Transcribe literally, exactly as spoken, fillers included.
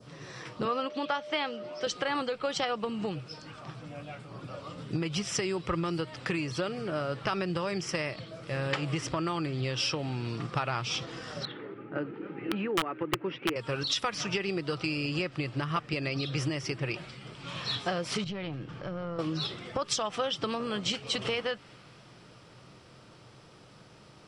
Domethënë nuk mund ta them të shtremën ndërkohë që ajo bën bum. Megjithse ju përmendët krizën, ta mendojmë se i dispononi një shumë parash. Ju apo dikush tjetër, çfarë sugjerimi do t'i jepnit në hapjen e një biznesi të ri? Uh, sugjerim. Uh, po të shofësh, domethënë në gjithë qytetet